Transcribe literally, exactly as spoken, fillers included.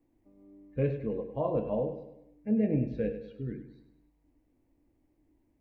First drill the pilot holes and then insert the screws.